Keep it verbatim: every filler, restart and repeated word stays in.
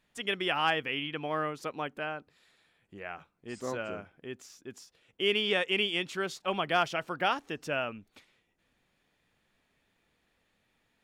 Is it going to be a high of eighty tomorrow or something like that? Yeah, it's uh, it's it's any uh, any interest. Oh my gosh, I forgot that. Um,